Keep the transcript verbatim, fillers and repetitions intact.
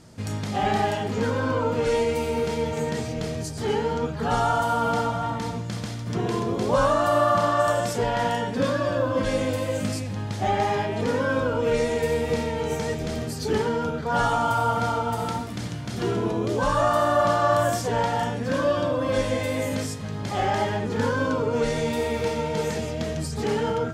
And who is to come, who was and who is, and who is to come, who was and who is, and who is to